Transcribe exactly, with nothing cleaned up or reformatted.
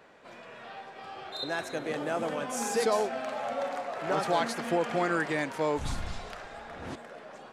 And that's going to be another one. Six, so let's watch the four-pointer again, folks.